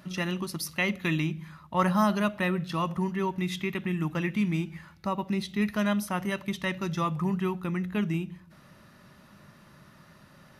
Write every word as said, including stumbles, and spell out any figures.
Channel को subscribe कर लें। और हाँ, अगर आप प्राइवेट जॉब ढूंढ रहे हो अपनी स्टेट अपनी लोकेलिटी में, तो आप अपनी स्टेट का नाम साथ ही आप किस टाइप का जॉब ढूंढ रहे हो कमेंट कर दें।